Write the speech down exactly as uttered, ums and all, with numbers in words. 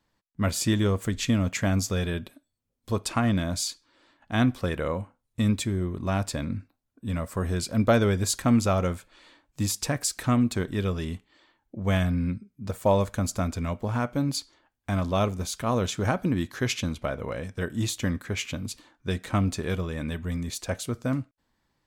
Marsilio Ficino translated Plotinus and Plato into Latin, you know, for his, and by the way, this comes out of, these texts come to Italy when the fall of Constantinople happens, and a lot of the scholars, who happen to be Christians, by the way, they're Eastern Christians, they come to Italy and they bring these texts with them.